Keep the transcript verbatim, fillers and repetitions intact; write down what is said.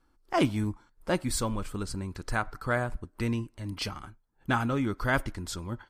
Hey you, thank you so much for listening to Tap the Craft with Denny and John. Now I know you're a crafty consumer,